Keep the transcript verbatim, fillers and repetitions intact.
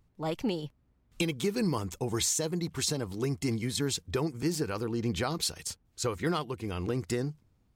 like me. In a given month, over seventy percent of LinkedIn users don't visit other leading job sites. So if you're not looking on LinkedIn,